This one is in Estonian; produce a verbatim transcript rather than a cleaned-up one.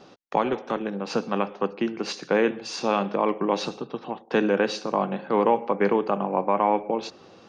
Paljud tallinlased mäletavad kindlasti ka eelmise sajandi algul asetatud hotelli restorani Euroopa Viru tänava väravapoolset